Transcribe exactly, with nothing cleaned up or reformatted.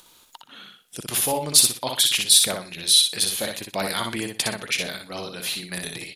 The performance of oxygen scavengers is affected by ambient temperature and relative humidity.